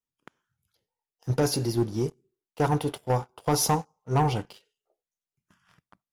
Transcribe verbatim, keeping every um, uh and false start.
Impasse des Olliers, quarante-trois, trois cents Langeac